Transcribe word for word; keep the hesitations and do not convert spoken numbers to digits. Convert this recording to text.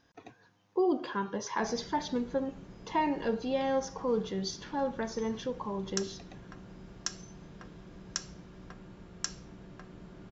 Old Campus houses freshmen from ten of Yale's colleges, twelve residential colleges.